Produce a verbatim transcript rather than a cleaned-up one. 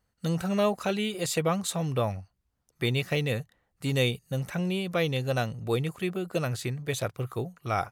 नोंथांनाव खालि एसेबां सम दं, बेनिखायनो दिनै नोंथांनि बायनो गोनां बयनिख्रुइबो गोनांसिन बेसादफोरखौ ला।